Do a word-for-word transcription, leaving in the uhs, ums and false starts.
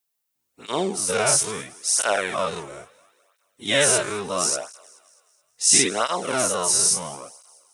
Ну, здравствуй, старый подруга. Я закрыл глаза. Сигнал раздался снова.